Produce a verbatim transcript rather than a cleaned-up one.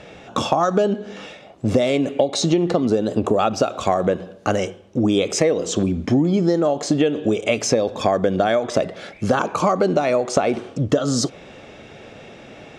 carbon, then oxygen comes in and grabs that carbon and it, we exhale it. So we breathe in oxygen, we exhale carbon dioxide. That carbon dioxide does